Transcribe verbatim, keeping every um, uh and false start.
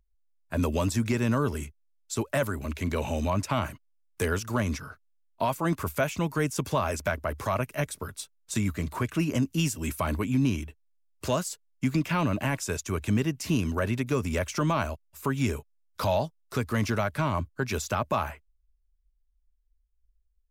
And the ones who get in early so everyone can go home on time. There's Grainger, offering professional-grade supplies backed by product experts so you can quickly and easily find what you need. Plus, you can count on access to a committed team ready to go the extra mile for you. Call, click Grainger dot com, or just stop by.